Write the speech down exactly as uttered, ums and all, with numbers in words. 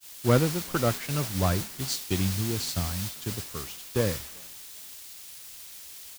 whether the production of light is fittingly assigned to the first day.